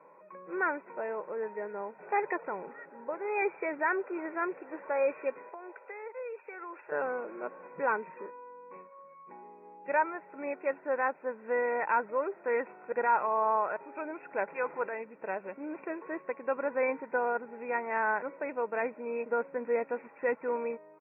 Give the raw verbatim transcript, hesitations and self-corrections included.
Mam swoją ulubioną. Carcassonne. Buduje się zamki, za zamki dostaje się punkty i się rusza na planszy. Gramy w sumie pierwszy raz w Azul, to jest gra o tworzonym szkle i okładaniu witraży. Myślę, że to jest takie dobre zajęcie do rozwijania no, swojej wyobraźni, do spędzenia czasu z przyjaciółmi.